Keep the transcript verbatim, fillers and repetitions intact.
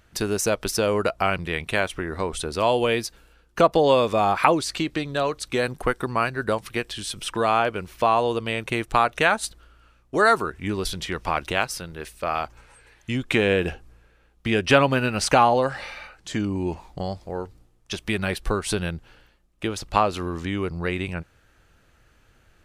to this episode. I'm Dan Casper, your host as always. Couple of uh, housekeeping notes. Again, quick reminder, don't forget to subscribe and follow the Man Cave Podcast wherever you listen to your podcasts. And if uh, you could be a gentleman and a scholar to, well, or just be a nice person and give us a positive review and rating on